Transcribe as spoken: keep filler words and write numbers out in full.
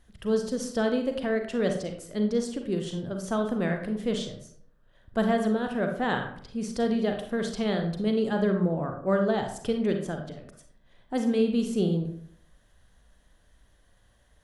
It was to study the characteristics and distribution of South American fishes, but as a matter of fact, he studied at first hand many other more or less kindred subjects, as may be seen